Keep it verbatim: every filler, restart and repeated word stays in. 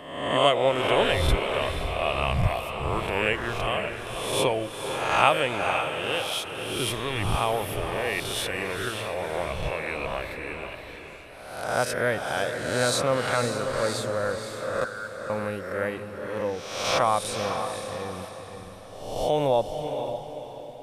you might want to donate to a nonprofit or donate your time. So having that list is a really powerful way to say, you know, here's how I want to plug into my community. That's great. I, you know, Sonoma County is a place where so many great little shops and, and hole in the wall